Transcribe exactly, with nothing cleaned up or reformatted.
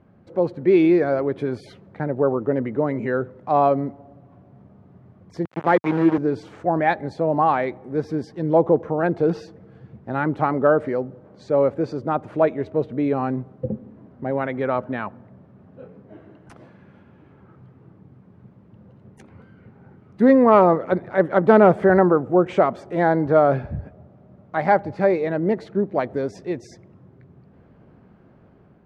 Supposed to be, uh, which is kind of where we're going to be going here. Um, since you might be new to this format, and so am I, this is in loco parentis, and I'm Tom Garfield. So if this is not the flight you're supposed to be on, you might want to get off now. Doing, uh, I've, I've done a fair number of workshops, and uh, I have to tell you, in a mixed group like this, it's